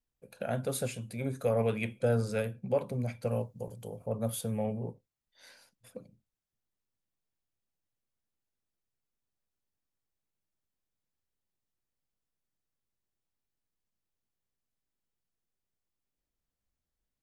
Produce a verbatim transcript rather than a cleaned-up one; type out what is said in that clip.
يعني انت بس عشان تجيب الكهرباء دي جبتها ازاي؟ برضه من احتراق، برضه هو نفس الموضوع.